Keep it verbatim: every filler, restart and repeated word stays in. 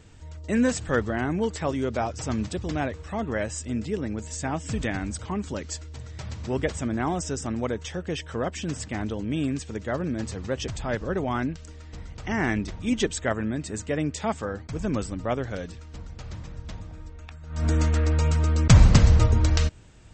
In this program, we'll tell you about some diplomatic progress in dealing with South Sudan's conflict. We'll get some analysis on what a Turkish corruption scandal means for the government of Recep Tayyip Erdogan, and Egypt's government is getting tougher with the Muslim Brotherhood.